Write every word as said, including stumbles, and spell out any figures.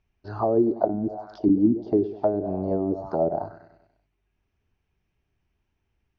چیزهایی است که یک کشور نیاز دارد.